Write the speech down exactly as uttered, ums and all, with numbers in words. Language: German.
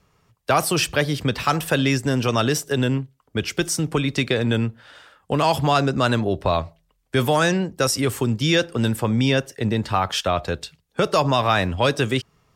Dazu spreche ich mit handverlesenen JournalistInnen, mit SpitzenpolitikerInnen und auch mal mit meinem Opa. Wir wollen, dass ihr fundiert und informiert in den Tag startet. Hört doch mal rein, heute wichtig.